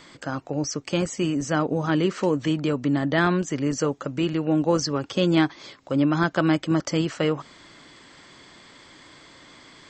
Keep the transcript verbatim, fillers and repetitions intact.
kuhusu kesi za uhalifu dhidi ya ubinadamu zilizokabili uongozi wa Kenya kwenye mahakama ya kimataifa ya